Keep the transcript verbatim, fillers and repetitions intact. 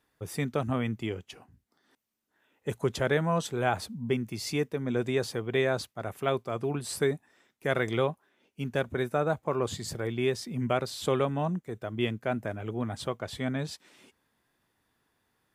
novecientos noventa y ocho. Escucharemos las veintisiete melodías hebreas para flauta dulce que arregló, interpretadas por los israelíes Inbar Solomon, que también canta en algunas ocasiones,